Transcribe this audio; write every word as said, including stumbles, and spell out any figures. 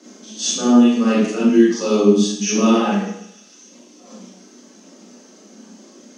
smelling like underclothes in July.